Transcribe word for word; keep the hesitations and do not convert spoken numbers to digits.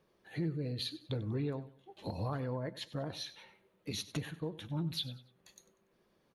Who is the real Ohio Express is difficult to answer.